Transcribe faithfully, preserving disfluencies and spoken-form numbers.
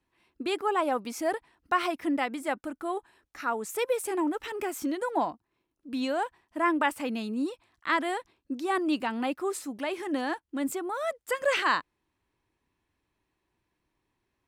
बे गलायाव बिसोर बाहायखोन्दा बिजाबफोरखौ खावसे बेसेनावनो फानगासिनो दङ। बेयो रां बासायनायनि आरो गियाननि गांनायखौ सुग्लायहोनो मोनसे मोजां राहा।